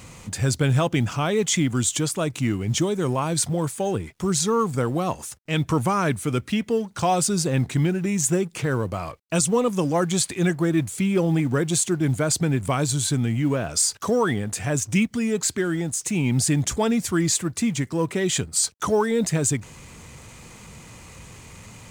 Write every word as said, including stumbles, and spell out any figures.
has been helping high achievers just like you enjoy their lives more fully, preserve their wealth, and provide for the people, causes, and communities they care about. As one of the largest integrated fee-only registered investment advisors in the U S, Corient has deeply experienced teams in twenty-three strategic locations. Corient has a